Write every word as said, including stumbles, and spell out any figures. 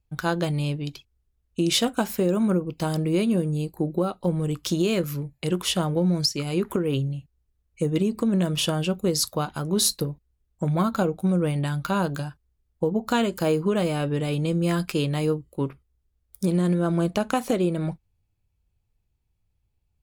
nkaaga n'ebiri. Hisha akafeero omuri butandu y'enyonyi kugwa omuri Kiev erikushangwa omunsi ya Ukraine ebiri ikumi na mushanju okwezi kwa Agusto omwaka rukumi rwenda nkaaga obu kare Kaihura yabaire aine emyaka ena y'obukuru. Nyina nibamweta Catherine